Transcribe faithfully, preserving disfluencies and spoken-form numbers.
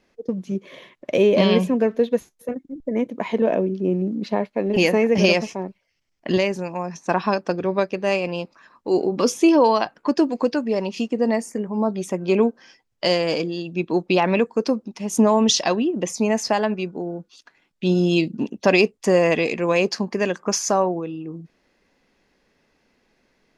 الكتب دي. إيه انا امم. لسه مجربتهاش، بس انا حاسه ان هي تبقى حلوه قوي يعني، مش عارفه ليه، بس هي انا عايزه هي اجربها فعلا. لازم، اه الصراحة تجربة كده يعني. و- وبصي، هو كتب وكتب يعني، في كده ناس اللي هم بيسجلوا، آه، اللي بيبقوا بيعملوا كتب تحس ان هو مش قوي، بس في ناس فعلا بيبقوا بي طريقة آه، ر- روايتهم كده للقصة وال...